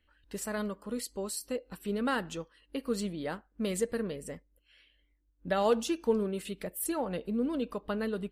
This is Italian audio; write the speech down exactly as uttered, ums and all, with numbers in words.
che saranno corrisposte a fine maggio e così via, mese per mese. Da oggi, con l'unificazione in un unico pannello di